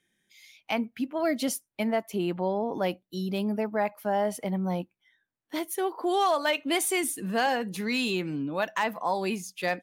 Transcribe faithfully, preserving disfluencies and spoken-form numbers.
And people were just in that table, like eating their breakfast. And I'm like, that's so cool. Like, this is the dream. What I've always dreamt